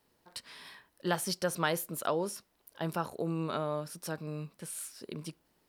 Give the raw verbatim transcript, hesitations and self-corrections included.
lasse ich das meistens aus, einfach um äh, sozusagen das, eben die